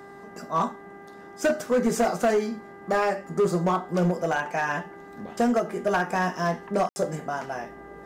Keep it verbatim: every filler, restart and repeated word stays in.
đó rất vui thì sợ xây đa tôi dùng bọt nơi một tờ là ca chẳng có kỹ tờ là ca ai đọ sự thể bàn này